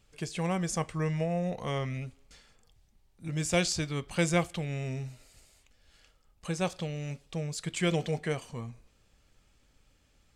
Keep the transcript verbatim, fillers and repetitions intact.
question-là, mais simplement, euh, le message, c'est de préserve ton, préserve ton, ton, ce que tu as dans ton cœur, quoi.